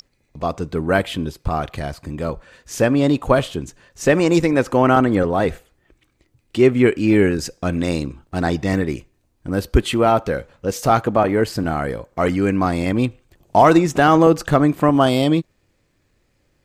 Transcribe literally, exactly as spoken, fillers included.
about the direction this podcast can go. Send me any questions. Send me anything that's going on in your life. Give your ears a name, an identity, and let's put you out there. Let's talk about your scenario. Are you in Miami? Are these downloads coming from Miami?